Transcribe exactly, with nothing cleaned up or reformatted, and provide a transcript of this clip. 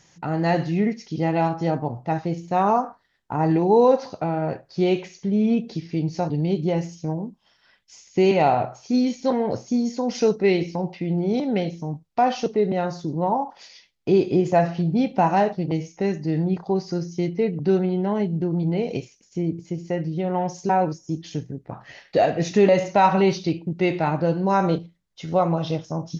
un adulte qui vient leur dire, bon, tu as fait ça, à l'autre, euh, qui explique, qui fait une sorte de médiation. C'est euh, s'ils sont, s'ils sont chopés, ils sont punis, mais ils sont pas chopés bien souvent. Et, et ça finit par être une espèce de micro-société de dominant et de dominé. Et c'est c'est cette violence-là aussi que je veux pas. Te- Je te laisse parler, je t'ai coupé, pardonne-moi, mais tu vois, moi j'ai ressenti